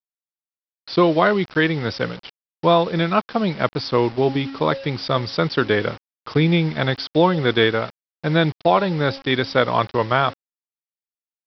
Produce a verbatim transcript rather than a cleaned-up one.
So why are we creating this image? Well, in an upcoming episode, we'll be collecting some sensor data, cleaning and exploring the data, and then plotting this dataset onto a map.